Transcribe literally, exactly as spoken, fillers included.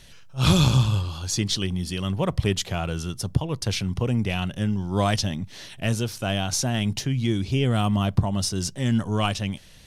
Oh, essentially New Zealand, what a pledge card is. It's a politician putting down in writing, as if they are saying to you, here are my promises in writing.